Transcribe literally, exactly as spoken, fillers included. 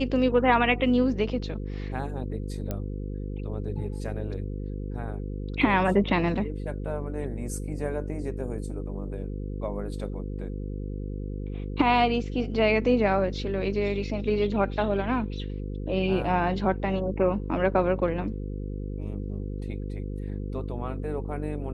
তুমি বোধহয় আমার একটা নিউজ দেখেছো। হ্যাঁ হ্যাঁ দেখছিলাম তোমাদের ইয়ে চ্যানেলে। হ্যাঁ হ্যাঁ, বেশ আমাদের চ্যানেলে। বেশ একটা মানে রিস্কি জায়গাতেই যেতে হয়েছিল তোমাদের কভারেজটা করতে। হ্যাঁ, রিস্কি জায়গাতেই যাওয়া হয়েছিল। এই যে রিসেন্টলি যে ঝড়টা হলো না, এই হ্যাঁ আহ, ঝড়টা নিয়ে তো আমরা কভার করলাম। হুম হুম, ঠিক ঠিক। তো তোমাদের ওখানে